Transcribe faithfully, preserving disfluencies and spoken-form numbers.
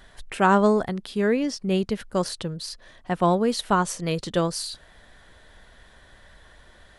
Travel and curious native customs have always fascinated us.